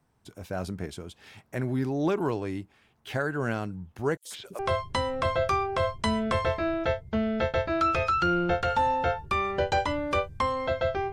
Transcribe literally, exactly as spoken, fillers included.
a thousand pesos, and we literally carried around bricks.